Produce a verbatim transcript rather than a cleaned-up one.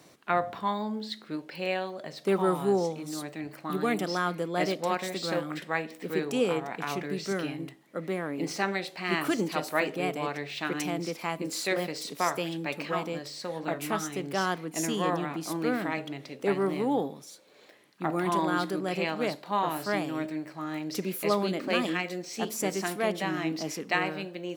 Our palms grew pale as there were rules. In northern climes. You weren't allowed to let it touch the ground. Right if it did, it should be burned skin. Or buried. In summers past, you couldn't just forget it, shines, pretend it hadn't slipped, stained by to wet it. Our trusted God would see and you'd be spurned. There were limb. rules. You Our weren't allowed to let it rip or fray, climes, to be flown at night, upset its regimen, as it were,